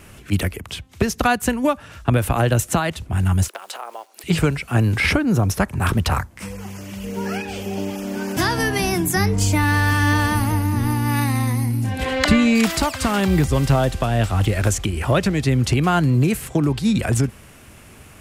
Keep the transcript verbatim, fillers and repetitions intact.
wiedergibt. Bis dreizehn Uhr haben wir für all das Zeit. Mein Name ist Bernd Hamer. Ich wünsche einen schönen Samstagnachmittag. Die Talktime Gesundheit bei Radio R S G. Heute mit dem Thema Nephrologie, also